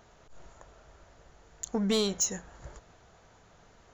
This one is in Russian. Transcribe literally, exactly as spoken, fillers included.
убейте